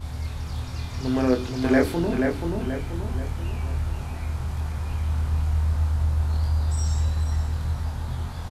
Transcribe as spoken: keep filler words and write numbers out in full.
Número de tu teléfono, teléfono, teléfono, teléfono.